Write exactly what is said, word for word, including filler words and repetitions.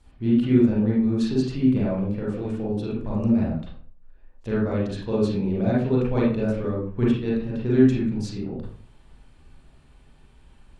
Rikyū then removes his tea gown and carefully folds it upon the mat, thereby disclosing the immaculate white death robe which it had hitherto concealed.